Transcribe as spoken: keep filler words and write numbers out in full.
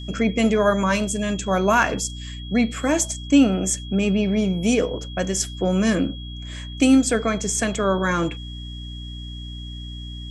creep into our minds and into our lives, repressed things may be revealed by this full moon. Themes are going to center around